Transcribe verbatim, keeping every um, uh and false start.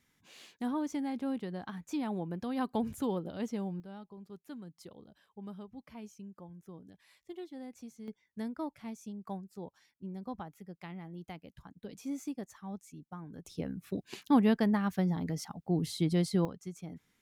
然后现在就会觉得啊，既然我们都要工作了，而且我们都要工作这么久了，我们何不开心工作呢？所以就觉得其实能够开心工作，你能够把这个感染力带给团队，其实是一个超级棒的天赋。那我觉得跟大家分享一个小故事，就是我之前